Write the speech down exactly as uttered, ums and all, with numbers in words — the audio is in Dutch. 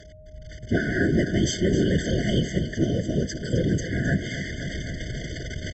Maar met mijn schriftelijke lijf en knalrood krullend haar